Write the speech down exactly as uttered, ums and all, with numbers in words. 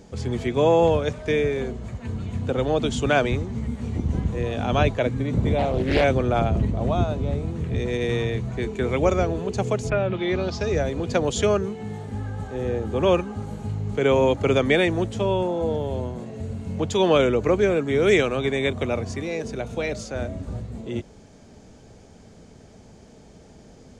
Significó este terremoto y tsunami, eh, además hay características hoy día con la agua que hay, eh, que, que recuerdan con mucha fuerza lo que vieron ese día. Hay mucha emoción, eh, dolor, pero, pero también hay mucho, mucho como de lo propio del Biobío, ¿no? Que tiene que ver con la resiliencia, la fuerza. Y